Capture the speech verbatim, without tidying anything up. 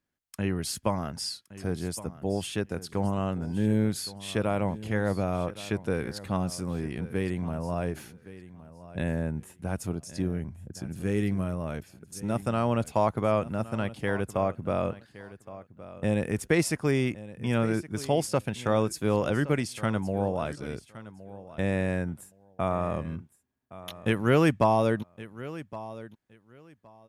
a response a to response just the bullshit that's going on in the news, shit I don't care about, shit that is constantly invading my life. And that's what it's doing. It's invading my life. It's nothing I want to talk about, nothing I care to talk about. And it's basically, you know, this whole stuff in Charlottesville, everybody's trying to moralize it. And um, it really bothered. It really bothered. It really bothered.